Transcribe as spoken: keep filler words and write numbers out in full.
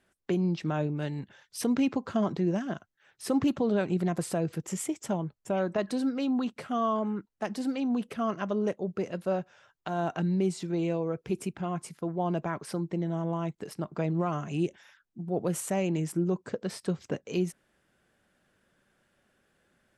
binge moment. Some people can't do that. Some people don't even have a sofa to sit on. So that doesn't mean we can't, that doesn't mean we can't have a little bit of a, uh, a misery or a pity party for one about something in our life that's not going right. What we're saying is look at the stuff that is.